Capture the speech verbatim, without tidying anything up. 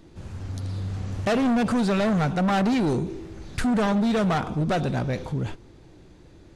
Every Naku Zalona, the Marigo, two down Bidama, Ubadana Bekura.